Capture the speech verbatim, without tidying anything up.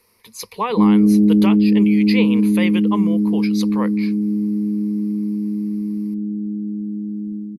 With supply lines, the Dutch and Eugene favoured a more cautious approach.